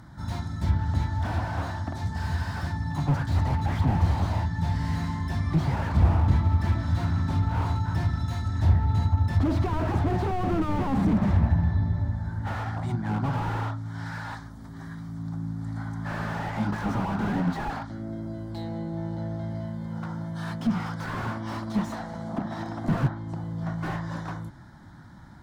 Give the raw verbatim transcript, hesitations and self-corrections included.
Keşke arkasında kim olduğunu öğrensin. Bilmiyorum ama en kısa zamanda öğreneceğim. Gel hayatım, gel sen.